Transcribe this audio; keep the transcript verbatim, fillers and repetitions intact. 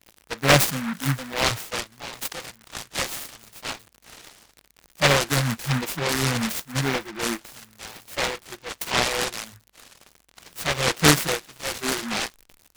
the blessing even more so Father, again, we come before you in the middle of the week, and Father, we get tired, and Father, I appreciate that we